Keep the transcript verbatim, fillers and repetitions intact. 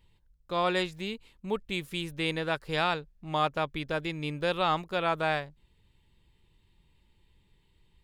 College दी मुट्टी fees देने दा ख्याल माता-पिता दी नींदर र्‌हाम करा दा ऐ।